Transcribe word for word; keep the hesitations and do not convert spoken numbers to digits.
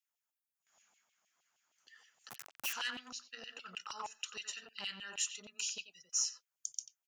Erscheinungsbild und Auftreten ähnelt dem Kiebitz.